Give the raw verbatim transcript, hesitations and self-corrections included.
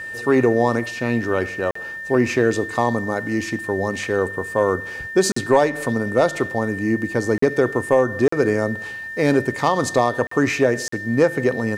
three to one exchange ratio. Three shares of common might be issued for one share of preferred. This is great from an investor point of view because they get their preferred dividend, and if the common stock appreciates significantly in